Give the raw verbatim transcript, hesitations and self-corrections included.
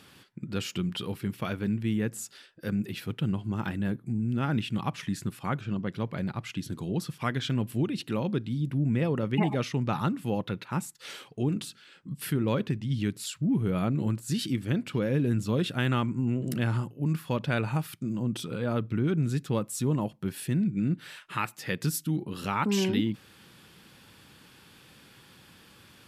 Das stimmt auf jeden Fall. Wenn wir jetzt, ähm, ich würde dann noch mal eine, na, nicht nur abschließende Frage stellen, aber ich glaube, eine abschließende große Frage stellen, obwohl ich glaube, die du mehr oder weniger ja. schon beantwortet hast. Und für Leute, die hier zuhören und sich eventuell in solch einer ja, unvorteilhaften und ja, blöden Situation auch befinden, hast, hättest du Ratschläge? Mhm.